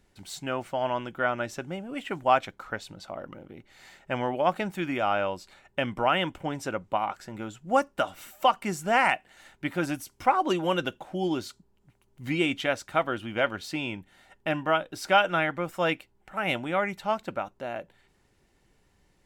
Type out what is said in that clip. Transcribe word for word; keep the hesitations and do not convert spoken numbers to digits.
some snow falling on the ground. I said, maybe we should watch a Christmas horror movie. And we're walking through the aisles, and Brian points at a box and goes, what the fuck is that? Because it's probably one of the coolest V H S covers we've ever seen. And Bri- Scott and I are both like, Brian, we already talked about that.